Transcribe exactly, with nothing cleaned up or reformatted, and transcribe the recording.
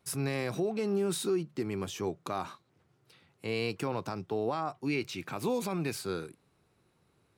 ですね。方言ニュースいってみましょうか。えー、今日の担当は植地和夫さんです。